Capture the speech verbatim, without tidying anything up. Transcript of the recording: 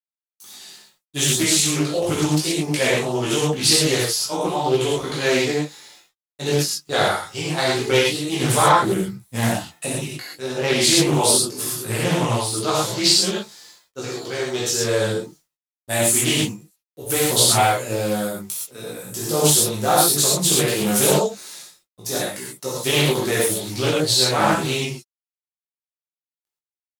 Dus een beetje hoe het opgedoemd in moet krijgen onder de zon. Bizet heeft ook een andere job gekregen. En het ja, hing eigenlijk een beetje in een vacuüm. Ja. En ik uh, realiseer me als het, helemaal als de dag van gisteren, dat ik op een gegeven moment uh, mijn vriendin op weg was naar uh, uh, de tentoonstelling in Duitsland. Ik zat niet zo lekker in mijn vel. Want ja, ik, dat werk ook even vond ik leuk. En ze zei, maar